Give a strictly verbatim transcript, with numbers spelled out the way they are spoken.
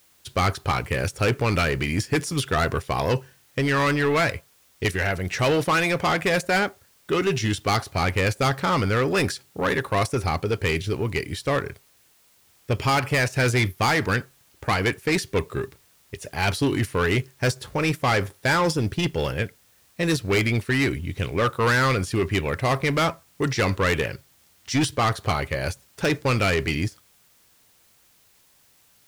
Box Podcast, Type one Diabetes, hit subscribe or follow, and you're on your way. If you're having trouble finding a podcast app, go to juice box podcast dot com, and there are links right across the top of the page that will get you started. The podcast has a vibrant private Facebook group. It's absolutely free, has twenty-five thousand people in it, and is waiting for you. You can lurk around and see what people are talking about, or jump right in. Juice Box Podcast, Type one Diabetes,